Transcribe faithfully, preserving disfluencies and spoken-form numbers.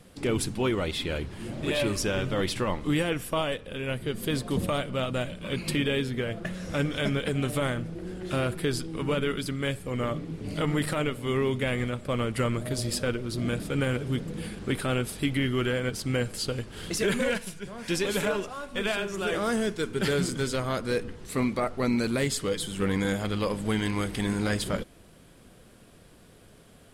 girl to boy ratio, which yeah. is uh, very strong. We had a fight, like a physical fight about that uh, two days ago, and, and the, in the van, because uh, whether it was a myth or not, and we kind of we were all ganging up on our drummer because he said it was a myth, and then we we kind of he googled it and it's a myth. So is it a myth? Does it feel? It has like I heard that, but there's there's a heart that from back when the Lace Works was running, they had a lot of women working in the lace factory.